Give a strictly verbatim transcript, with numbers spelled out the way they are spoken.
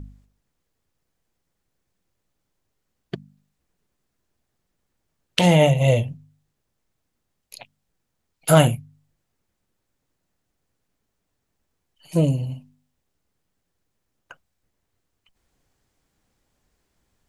ええ、ええ、はい。うん。